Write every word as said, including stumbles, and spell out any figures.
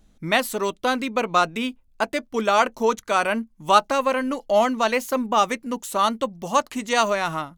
ਮੈਂ ਸਰੋਤਾਂ ਦੀ ਬਰਬਾਦੀ ਅਤੇ ਪੁਲਾੜ ਖੋਜ ਕਾਰਨ ਵਾਤਾਵਰਣ ਨੂੰ ਆਉਣ ਵਾਲੇ ਸੰਭਾਵਿਤ ਨੁਕਸਾਨ ਤੋਂ ਬਹੁਤ ਖਿਝਿਆ ਹੋਇਆ ਹਾਂ।